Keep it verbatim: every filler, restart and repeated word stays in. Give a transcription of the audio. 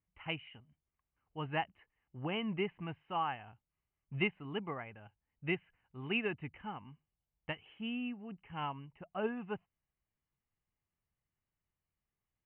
expectation was that when this Messiah, this liberator, this leader to come, that he would come to overthrow